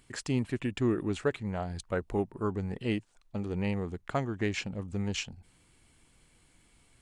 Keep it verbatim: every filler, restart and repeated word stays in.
In sixteen fifty-two it was recognized by Pope Urban the eighth under the name of the Congregation of the Mission.